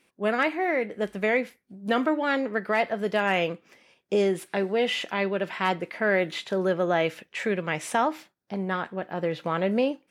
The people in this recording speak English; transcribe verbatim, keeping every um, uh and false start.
When I heard that the very number one regret of the dying is I wish I would have had the courage to live a life true to myself and not what others wanted me,